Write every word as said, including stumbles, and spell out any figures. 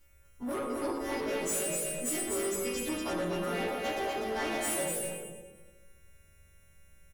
মোৰ খুব ভাল লাগিছে যে পৰিস্থিতিটো সলনি কৰাৰ এটা উপায় আছে।